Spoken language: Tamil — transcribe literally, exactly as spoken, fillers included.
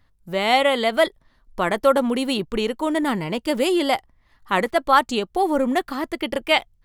வேற லெவல். படத்தோட முடிவு இப்படி இருக்கும்னு நான் நினைக்கவே இல்ல. அடுத்த பார்ட் எப்போ வரும்னு காத்துக்கிட்டு இருக்கேன்.